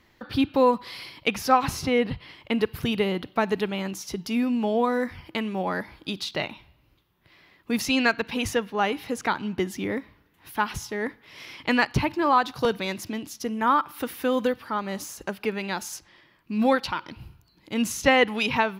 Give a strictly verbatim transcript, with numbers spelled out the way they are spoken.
People exhausted and depleted by the demands to do more and more each day. We've seen that the pace of life has gotten busier, faster, and that technological advancements did not fulfill their promise of giving us more time. Instead, we have